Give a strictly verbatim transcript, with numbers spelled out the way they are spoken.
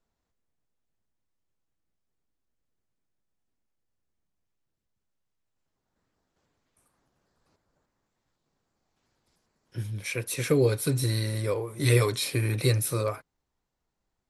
嗯，是，其实我自己有也有去练字了。